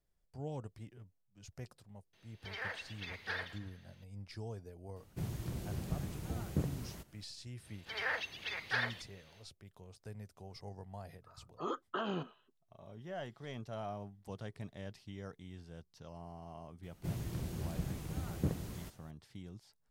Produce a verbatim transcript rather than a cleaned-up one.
broader pe spectrum of people can see what they're doing and enjoy their work, and not to go too specific details, because then it goes over my head as well. Uh, yeah, I agree, and uh, what I can add here is that uh, we are planning to apply different fields.